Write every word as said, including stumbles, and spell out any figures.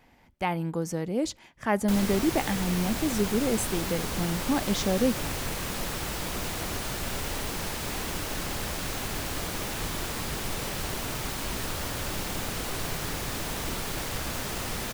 در این گزارش خزانه‌داری به اهمیت ظهور استیبل کوین ها اشاره کرد.